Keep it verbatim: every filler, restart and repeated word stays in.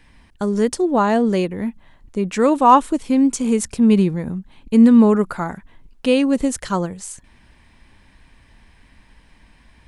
A little while later, they drove off with him to his committee room in the motor car, gay with his colors.